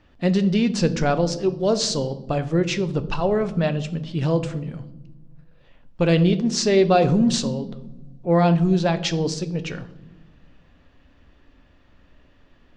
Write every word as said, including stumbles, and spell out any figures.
And indeed, said Traddles, it was sold by virtue of the power of management he held from you. But I needn't say by whom sold, or on whose actual signature.